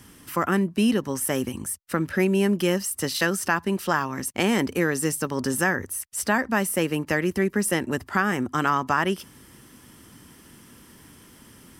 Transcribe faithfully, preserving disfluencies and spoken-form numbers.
For unbeatable savings, from premium gifts to show-stopping flowers and irresistible desserts, start by saving thirty-three percent with Prime on all body...